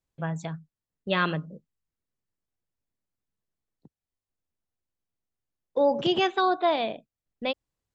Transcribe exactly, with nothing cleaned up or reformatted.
पास जा, यहाँ मत बोल। ओके कैसा होता है? नहीं।